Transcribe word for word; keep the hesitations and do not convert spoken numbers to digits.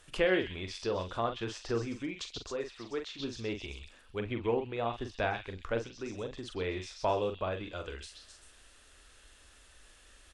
He carried me, still unconscious, till he reached the place for which he was making, when he rolled me off his back and presently went his ways, followed by the others.